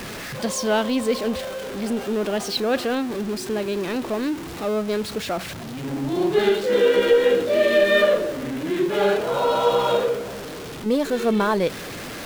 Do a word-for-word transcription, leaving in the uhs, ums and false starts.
Das war riesig und wir sind nur dreißig Leute und mussten dagegen ankommen, aber wir haben es geschafft. Mehrere Male